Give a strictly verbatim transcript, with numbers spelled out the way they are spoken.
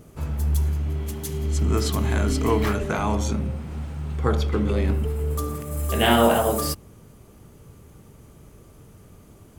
So this one has over a thousand parts per million. And now Alex